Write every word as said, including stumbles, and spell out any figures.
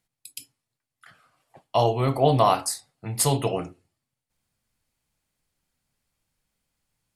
I'll work all night, until dawn.